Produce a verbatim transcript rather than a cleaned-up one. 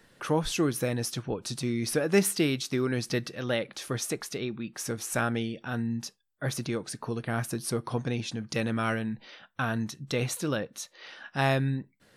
crossroads then as to what to do. So at this stage, the owners did elect for six to eight weeks of S A M I and ursodeoxycholic acid, so a combination of Denemarin and Destillate. Um,